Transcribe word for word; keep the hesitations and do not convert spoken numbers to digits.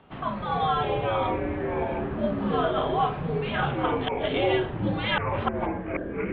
ทำอะไรอ่ะกูเบื่อแล้วอ่ะกูไม่อยากทำเองกูไม่อยากทำ